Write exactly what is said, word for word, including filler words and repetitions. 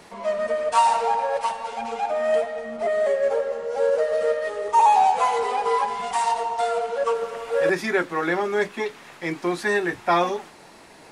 Es decir, el problema no es que entonces el Estado